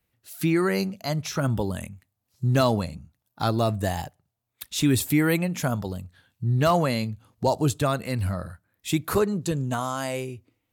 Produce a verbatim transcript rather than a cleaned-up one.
Fearing and trembling, knowing. I love that. She was fearing and trembling, knowing what was done in her. She couldn't deny